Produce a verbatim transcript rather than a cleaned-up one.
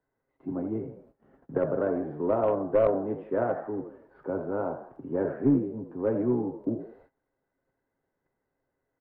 моей, добра и зла он дал мне чашу, сказав, я жизнь твою у